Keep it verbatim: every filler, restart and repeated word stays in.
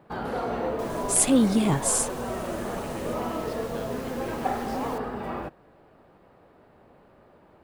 Say yes.